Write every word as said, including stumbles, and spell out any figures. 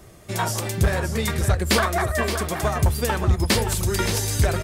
Mad at me cause I can finally afford to provide my family with groceries. Gotta